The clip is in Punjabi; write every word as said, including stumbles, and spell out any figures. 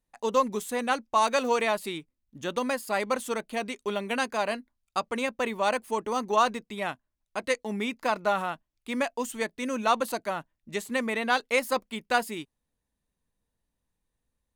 ਉਦੋਂ ਗੁੱਸੇ ਨਾਲ ਪਾਗਲ ਹੋ ਰਿਹਾ ਸੀ ਜਦੋਂ ਮੈਂ ਸਾਈਬਰ ਸੁਰੱਖਿਆ ਦੀ ਉਲੰਘਣਾ ਕਾਰਨ ਆਪਣੀਆਂ ਪਰਿਵਾਰਕ ਫੋਟੋਆਂ ਗੁਆ ਦਿੱਤੀਆਂ ਅਤੇ ਉਮੀਦ ਕਰਦਾ ਹਾਂ ਕਿ ਮੈਂ ਉਸ ਵਿਅਕਤੀ ਨੂੰ ਲੱਭ ਸਕਾਂ ਜਿਸ ਨੇ ਮੇਰੇ ਨਾਲ ਇਹ ਸਭ ਕੀਤਾ ਸੀ।